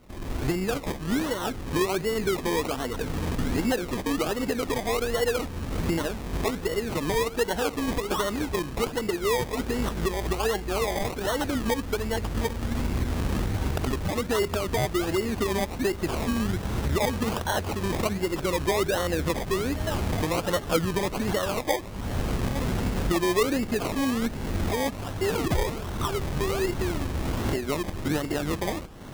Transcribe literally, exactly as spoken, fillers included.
The next year, we are going to go to Holiday. The year is going to Holiday to go to right away. You know, eight days, the more to the house, and the family is getting the war, everything, the oil and girl, all the relevant most for the next year. The commentary tells all the ways to not make the see what is actually something that is going to go down as a spirit. We're not going to, are you going to choose that awful? So we're waiting to see what is, what is, is, is, is, is,